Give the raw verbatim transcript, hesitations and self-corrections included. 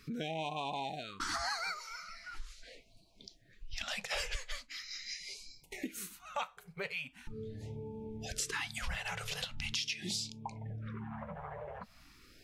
No. You like that? Fuck me. What's that? You ran out of little bitch juice.